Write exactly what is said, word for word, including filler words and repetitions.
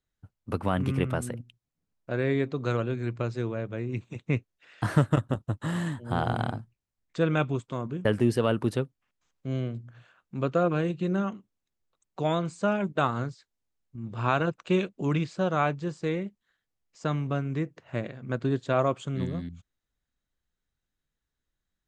भगवान की कृपा से। हम्म। अरे ये तो घर वालों की कृपा से हुआ है भाई। हम्म। हाँ। चल मैं पूछता हूँ अभी। चल तू सवाल पूछो। हम्म, बता भाई कि ना, कौन सा डांस भारत के उड़ीसा राज्य से संबंधित है? मैं तुझे चार ऑप्शन दूंगा। हम्म।